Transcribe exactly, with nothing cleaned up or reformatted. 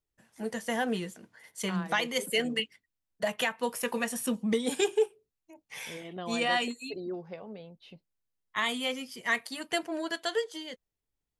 Muita serra mesmo. Você Ai, vai deve ser descendo, frio. daqui a pouco você começa a subir. É, não, E aí deve ser aí, frio, realmente. aí a gente. Aqui o tempo muda todo dia.